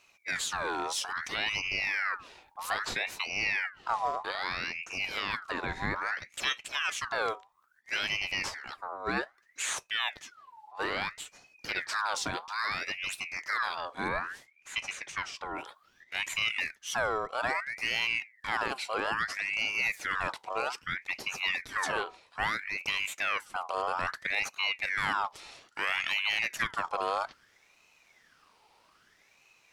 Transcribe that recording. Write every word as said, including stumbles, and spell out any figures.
This was so I don't begin and actually everything through that police group that is like to run against the football that police group and now run against the company.